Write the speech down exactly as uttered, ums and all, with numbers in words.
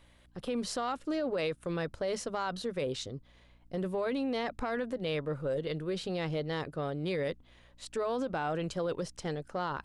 I came softly away from my place of observation, and avoiding that part of the neighborhood and wishing I had not gone near it, strolled about until it was ten o'clock.